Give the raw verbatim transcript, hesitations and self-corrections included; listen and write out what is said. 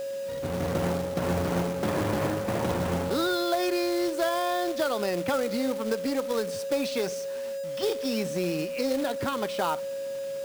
Ladies and gentlemen, coming to you from the beautiful and spacious Geek Easy in a comic shop.